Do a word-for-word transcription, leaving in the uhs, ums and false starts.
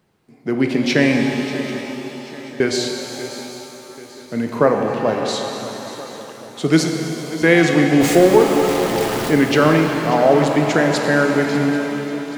that we can change this an incredible place. So this day, as we move forward in a journey, I'll always be transparent with you.